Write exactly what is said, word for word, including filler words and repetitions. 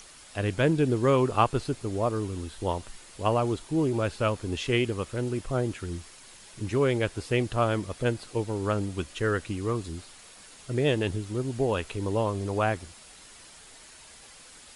At a bend in the road opposite the water lily swamp, while I was cooling myself in the shade of a friendly pine tree, enjoying at the same time a fence overrun with Cherokee roses, a man and his little boy came along in a wagon.